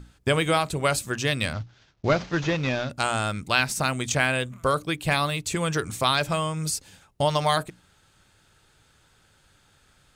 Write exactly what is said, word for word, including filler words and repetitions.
Then we go out to West Virginia. West Virginia, um, last time we chatted, Berkeley County, two hundred five homes on the market.